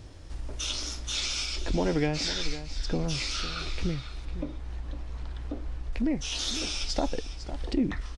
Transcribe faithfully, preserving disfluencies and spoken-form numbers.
Come on over, guys. Come on over, guys. What's going on? What's going on? Come here. Come here. Come here. Stop it. Stop it. Dude.